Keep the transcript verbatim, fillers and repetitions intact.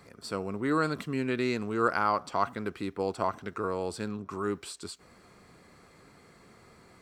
So when we were in the community and we were out talking to people, talking to girls in groups, just